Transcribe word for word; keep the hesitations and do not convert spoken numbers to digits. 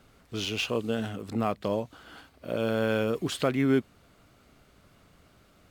zrzeszone w NATO, e, ustaliły